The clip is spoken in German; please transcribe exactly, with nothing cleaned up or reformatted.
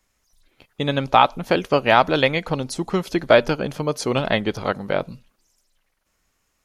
In einem Datenfeld variabler Länge können zukünftig weitere Informationen eingetragen werden.